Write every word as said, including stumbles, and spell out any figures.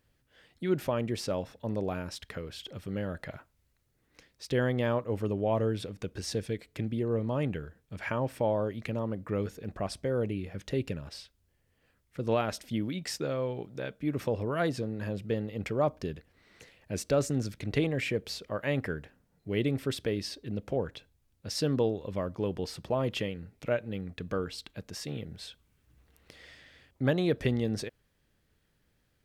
you would find yourself on the last coast of America. Staring out over the waters of the Pacific can be a reminder of how far economic growth and prosperity have taken us. For the last few weeks, though, that beautiful horizon has been interrupted, as dozens of container ships are anchored, waiting for space in the port, a symbol of our global supply chain threatening to burst at the seams. Many opinions